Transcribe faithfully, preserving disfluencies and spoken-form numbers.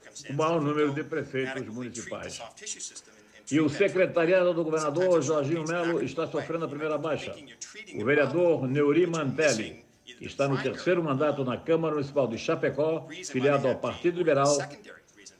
o maior número de prefeitos municipais. E o secretariado do governador Jorginho Melo está sofrendo a primeira baixa. O vereador Neuri Mantelli, que está no terceiro mandato na Câmara Municipal de Chapecó, filiado ao Partido Liberal,